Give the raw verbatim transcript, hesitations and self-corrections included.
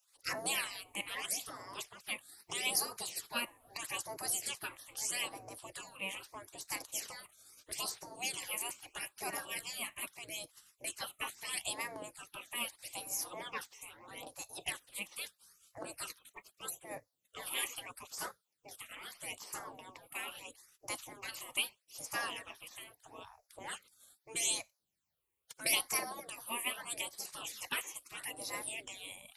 amené à démarrer justement. Moi, je pense que les réseaux, que ce soit de façon positive, comme tu disais, avec des photos où les gens sont plus tels qu'ils sont, je pense que oui, les réseaux, c'est pas que la vraie vie, il n'y a pas que des, des corps parfaits, et même le corps parfait, est-ce que ça existe vraiment parce que c'est en réalité hyper subjectif. Le corps, je pense que en vrai, c'est le corps sain, littéralement, c'est être sain dans ton corps et d'être en bonne santé, c'est ça la perfection pour, pour moi. Mais mais il y a tellement de revers négatifs. Je ne sais pas si toi tu as déjà vu des,